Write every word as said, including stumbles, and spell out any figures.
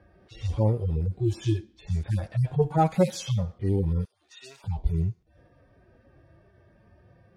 喜欢我们的故事，请在 Apple Podcast 上给我们五星好评。